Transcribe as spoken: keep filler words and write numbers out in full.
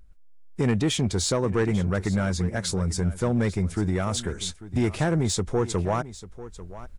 In addition to celebrating and recognizing excellence in filmmaking through the Oscars, the Academy supports a wide